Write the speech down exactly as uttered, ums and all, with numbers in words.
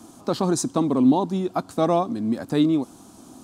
حتى شهر سبتمبر الماضي أكثر من مئتين